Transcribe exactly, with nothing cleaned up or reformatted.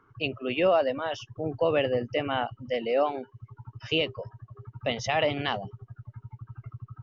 Incluyó además un cover del tema de León Gieco, "Pensar en nada".